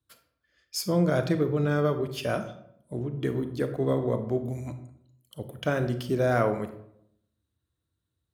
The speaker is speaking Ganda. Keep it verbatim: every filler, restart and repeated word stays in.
so ng'ate bwe bunaaba bukya obudde bujja kuba bwa bbugumu okutandikira awo mu